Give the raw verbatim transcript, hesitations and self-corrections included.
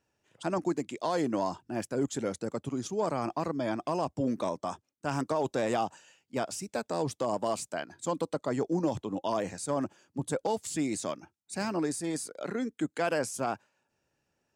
Hän on kuitenkin ainoa näistä yksilöistä, joka tuli suoraan armeijan alapunkalta tähän kauteen ja, ja sitä taustaa vasten, se on totta kai jo unohtunut aihe, se on, mutta se off-season, sehän oli siis rynkky kädessä